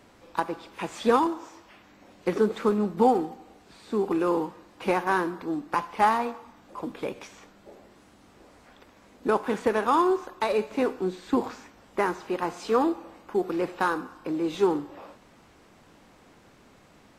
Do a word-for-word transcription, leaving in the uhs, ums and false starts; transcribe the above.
avec patience. Elles ont tenu bon sur le terrain d'une bataille complexe. Leur persévérance a été une source d'inspiration pour les femmes et les jeunes.